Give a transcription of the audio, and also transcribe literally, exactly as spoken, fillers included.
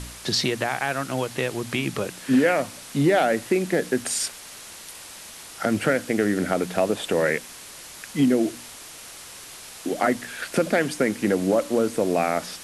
to see it. I don't know what that would be, but yeah, yeah, I think it's. I'm trying to think of even how to tell the story. You know, I sometimes think, you know, what was the last